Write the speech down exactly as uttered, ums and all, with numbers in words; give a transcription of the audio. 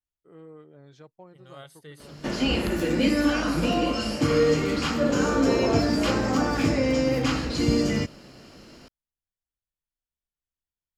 Ee, yani Japonya'da da çok Üniversite isimleri.